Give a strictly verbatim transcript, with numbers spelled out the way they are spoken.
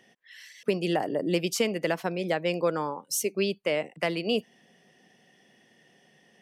Quindi la, le vicende della famiglia vengono seguite dall'inizio.